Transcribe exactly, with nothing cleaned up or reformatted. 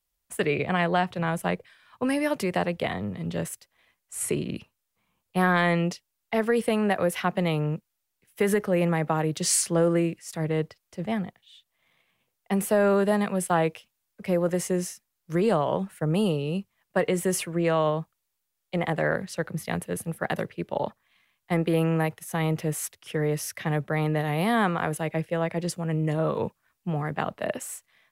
curiosity. And I left and I was like, well, maybe I'll do that again and just see. And everything that was happening physically in my body just slowly started to vanish. And so then it was like, okay, well, this is real for me, but is this real in other circumstances and for other people? And being like the scientist, curious kind of brain that I am, I was like, I feel like I just want to know more about this.